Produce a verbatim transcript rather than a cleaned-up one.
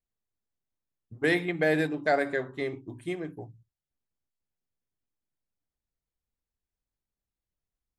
Breaking Bad é do cara que é o, quim, o químico?